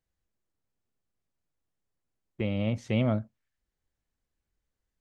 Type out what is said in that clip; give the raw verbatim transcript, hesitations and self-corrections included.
Sim, sim, mano.